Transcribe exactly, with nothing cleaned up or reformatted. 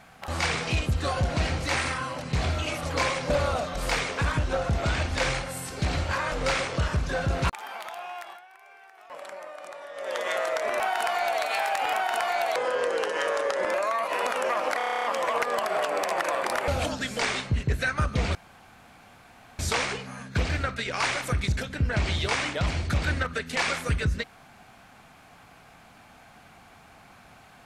It's going down, it's going up. I love my ducks, I love my ducks. Holy moly, is that my boy? Solely cooking up the office like he's cooking ravioli. Cooking up the campus like his name.